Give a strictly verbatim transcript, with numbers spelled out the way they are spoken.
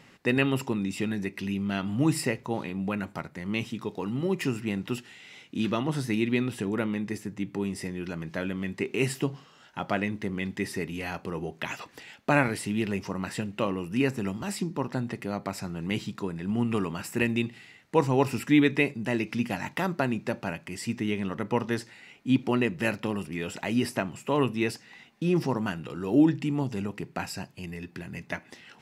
Tenemos condiciones de clima muy seco en buena parte de México, con muchos vientos, y vamos a seguir viendo seguramente este tipo de incendios. Lamentablemente esto aparentemente sería provocado. Para recibir la información todos los días de lo más importante que va pasando en México, en el mundo, lo más trending, por favor suscríbete, dale click a la campanita para que sí te lleguen los reportes y ponle ver todos los videos. Ahí estamos todos los días informando lo último de lo que pasa en el planeta.